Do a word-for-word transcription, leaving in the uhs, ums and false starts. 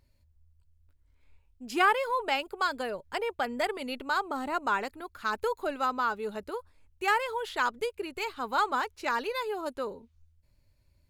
જ્યારે હું બેંકમાં ગયો અને પંદર મિનિટમાં મારા બાળકનું ખાતું ખોલવામાં આવ્યું હતું, ત્યારે હું શાબ્દિક રીતે હવામાં ચાલી રહ્યો હતો.